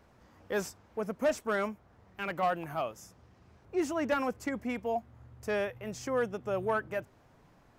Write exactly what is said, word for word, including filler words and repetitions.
is with a push broom and a garden hose. Usually done with two people to ensure that the work gets